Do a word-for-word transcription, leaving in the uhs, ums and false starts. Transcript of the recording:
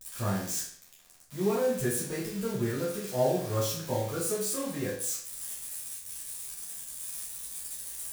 crimes. You are anticipating the will of the All-Russian Congress of Soviets.